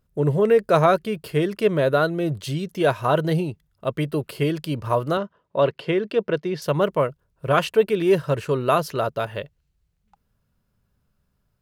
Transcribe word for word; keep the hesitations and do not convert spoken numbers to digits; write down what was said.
उन्होंने कहा कि खेल के मैदान में जीत या हार नहीं, अपितु खेल की भावना और खेल के प्रति समर्पण राष्ट्र के लिए हर्षोल्लास लाता है।